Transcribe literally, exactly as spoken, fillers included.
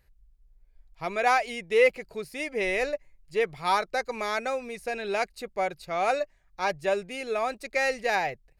हमरा ई देखि खुशी भेल जे भारतक मानव मिशन लक्ष्य पर छल आ जल्दी लॉन्च कयल जायत।